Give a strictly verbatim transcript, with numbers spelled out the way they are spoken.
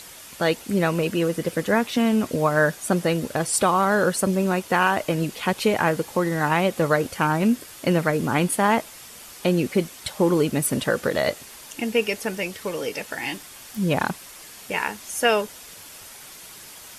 like, you know, maybe it was a different direction or something, a star or something like that, and you catch it out of the corner of your eye at the right time, in the right mindset, and you could totally misinterpret it. And think it's something totally different. Yeah. Yeah. So